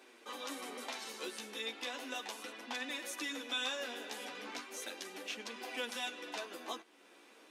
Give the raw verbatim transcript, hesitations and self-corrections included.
Özünde gələ bax, mən heç dilməm. Sənin kimi gözəl,